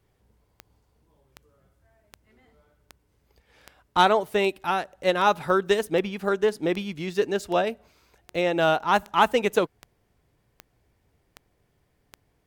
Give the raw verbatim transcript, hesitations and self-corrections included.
I don't think, I and I've heard this, maybe you've heard this, maybe you've used it in this way, and uh, I I think it's okay.